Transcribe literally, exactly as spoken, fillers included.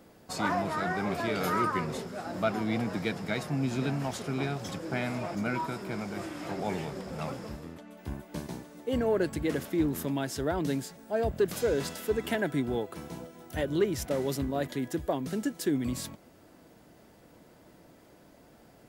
See most of them here are Europeans, but we need to get guys from New Zealand, Australia, Japan, America, Canada, from all over now. In order to get a feel for my surroundings, I opted first for the canopy walk. At least I wasn't likely to bump into too many